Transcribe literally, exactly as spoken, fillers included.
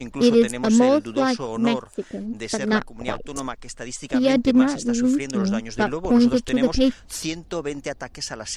Incluso tenemos el dudoso honor de ser la comunidad autónoma que estadísticamente más está sufriendo los daños del lobo. Nosotros tenemos ciento veinte ataques a la semana.